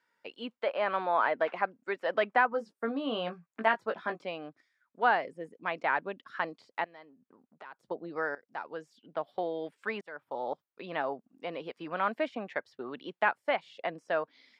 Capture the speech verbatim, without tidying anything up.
eat the animal. I'd like have like that was for me. That's what hunting was. Is my dad would hunt, and then that's what we were. That was the whole freezer full, you know. And if he went on fishing trips, we would eat that fish. And so